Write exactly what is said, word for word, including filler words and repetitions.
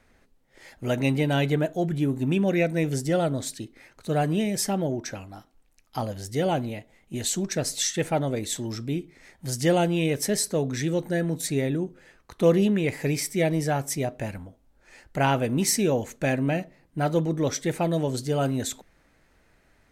V legende nájdeme obdiv k mimoriadnej vzdelanosti, ktorá nie je samoučelná. Ale vzdelanie je súčasť Štefanovej služby, vzdelanie je cestou k životnému cieľu, ktorým je christianizácia Permu. Práve misiou v Perme nadobudlo Štefanovo vzdelanie skúsenosti.